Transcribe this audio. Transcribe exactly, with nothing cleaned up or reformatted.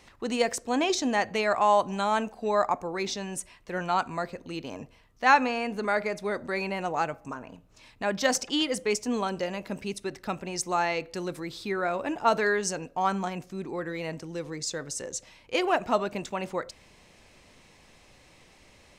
with the explanation that they are all non-core operations that are not market leading. That means the markets weren't bringing in a lot of money. Now, Just Eat is based in London and competes with companies like Delivery Hero and others and online food ordering and delivery services. It went public in twenty fourteen.